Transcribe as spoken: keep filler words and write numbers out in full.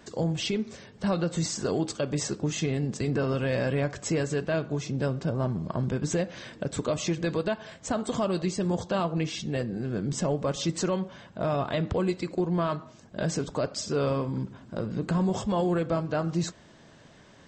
ომში თავდაცვის უწყების გუშინ წინდელ რეაქციაზე და გუშინდელ მთელ ამბებზე, რაც უკავშირდებოდა. სამწუხაროდ ისე მოხდა აღნიშნე საუბარშიც, რომ ამ პოლიტიკურმა, ასე ვთქვათ, გამოხმაურებამ და ამ